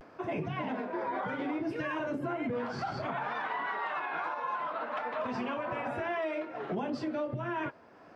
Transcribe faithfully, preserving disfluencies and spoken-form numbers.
Hey, but you need to stay out of the sun, bitch. Because you know what they say, once you go black,